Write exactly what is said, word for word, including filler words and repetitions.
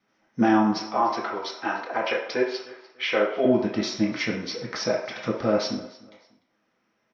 Nouns, articles, and adjectives show all the distinctions except for person.